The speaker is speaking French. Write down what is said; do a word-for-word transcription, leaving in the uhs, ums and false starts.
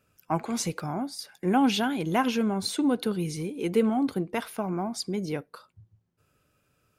En conséquence, l'engin est largement sous-motorisé et démontre une performance médiocre.